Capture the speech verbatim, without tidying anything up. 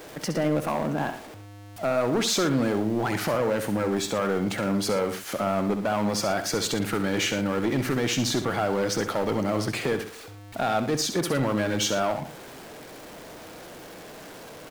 today with all of that? Uh, we're certainly way far away from where we started in terms of um, the boundless access to information, or the information superhighway, as they called it when I was a kid. Um, it's, it's way more managed now.